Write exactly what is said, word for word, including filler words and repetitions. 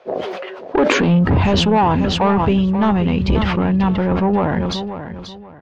Woodring has won or been nominated for a number of awards.